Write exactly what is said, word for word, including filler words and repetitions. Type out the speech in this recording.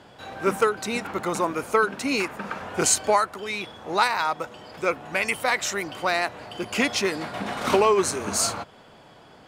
The thirteenth because on the thirteenth, the Sparkly lab, the manufacturing plant, the kitchen closes.